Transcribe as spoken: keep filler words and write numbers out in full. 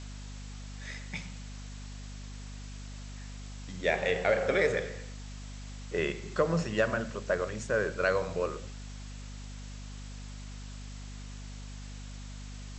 Ya, eh, a ver, te lo voy a hacer. Eh, ¿cómo se llama el protagonista de Dragon Ball?